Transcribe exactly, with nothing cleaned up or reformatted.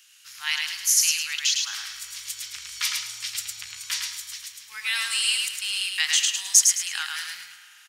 Vitamin C rich lemon. We're going to leave the vegetables in the oven